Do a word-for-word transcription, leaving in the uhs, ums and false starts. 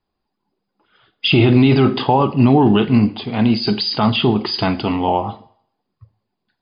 She had neither taught nor written to any substantial extent on law.